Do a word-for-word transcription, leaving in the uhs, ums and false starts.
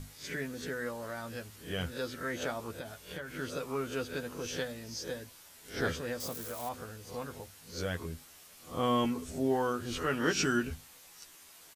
screen material around him. Yeah. He does a great job with that. Characters that would have just been a cliche instead sure. actually have something to offer, and it's wonderful. Exactly. Um, for his friend Richard,